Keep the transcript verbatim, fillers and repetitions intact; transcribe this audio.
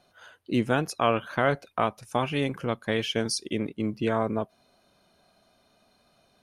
Events are held at varying locations in Indianapolis.